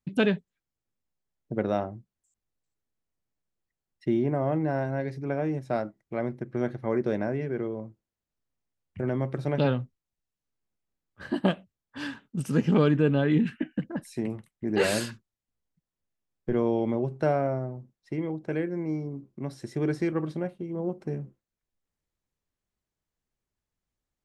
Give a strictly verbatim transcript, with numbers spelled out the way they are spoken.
historia. Es verdad. Sí, no, nada, nada que decirte la Gaby. O sea, claramente el personaje favorito de nadie, pero, pero no es más personaje. Claro. El personaje favorito de nadie. Sí, literal. Pero me gusta, sí, me gusta leer y no sé si por decir otro personaje que me guste.